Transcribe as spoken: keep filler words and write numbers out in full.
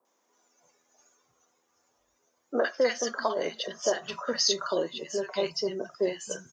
Macpherson College and Saint John Christian College is located in Macpherson.